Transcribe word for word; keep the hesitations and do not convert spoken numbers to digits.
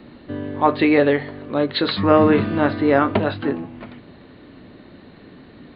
all together. Like, just slowly, that's the out, that's the